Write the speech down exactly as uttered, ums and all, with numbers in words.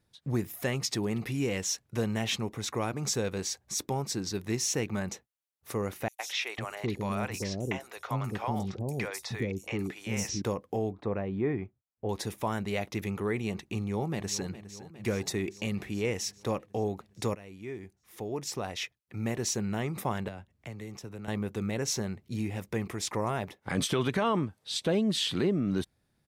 With thanks to N P S, the National Prescribing Service, sponsors of this segment. For a fact sheet on antibiotics and the common cold, go to n p s dot org dot a u. Or to find the active ingredient in your medicine, go to n p s dot org dot a u forward slash medicine name finder and enter the name of the medicine you have been prescribed. And still to come, staying slim. The